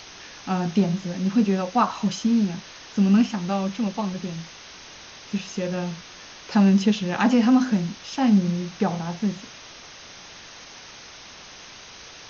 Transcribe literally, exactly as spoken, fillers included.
呃点子，你会觉得哇好新颖啊，怎么能想到这么棒的点子？就是觉得他们确实，而且他们很善于表达自己。